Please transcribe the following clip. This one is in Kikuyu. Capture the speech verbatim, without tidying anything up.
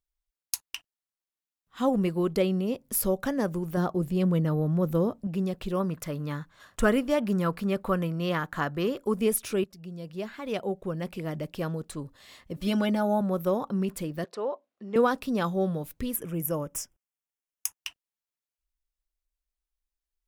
Hau mĩgũnda-inĩ, coka na thutha ũthiĩ mwena wa ũmotho nginya kilomita inya. Twarithia nginya ũkinye kona-inĩ ya kambĩ, ũthiĩ straight nginyagia harĩa ũkuona kĩganda kĩa mũtu. Thiĩ mwena wa ũmotho mita ithatũ, nĩ wakinya Home of Peace Resort.